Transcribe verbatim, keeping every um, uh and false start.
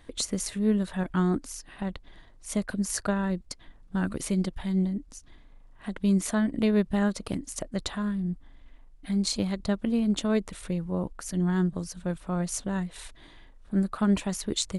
which this rule of her aunt's had circumscribed Margaret's independence, had been silently rebelled against at the time, and she had doubly enjoyed the free walks and rambles of her forest life, from the contrast which they